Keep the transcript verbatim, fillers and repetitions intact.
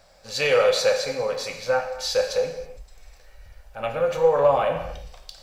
zero setting, or its exact setting, and I'm going to draw a line